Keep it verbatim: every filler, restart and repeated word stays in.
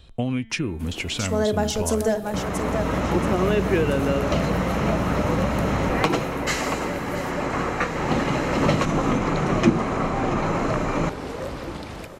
Only two, Mister Samuelson replied. Bu tanrı yapıyor herhalde abi.